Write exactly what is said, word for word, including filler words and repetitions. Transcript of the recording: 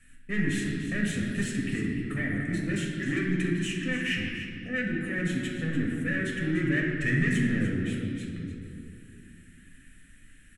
Innocent and sophisticated economies thus driven to destruction, and the consequence are fast to live up to his moral responsibility.